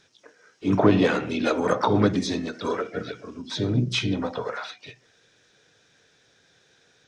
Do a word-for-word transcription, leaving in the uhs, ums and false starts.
In quegli anni lavora come disegnatore per le produzioni cinematografiche.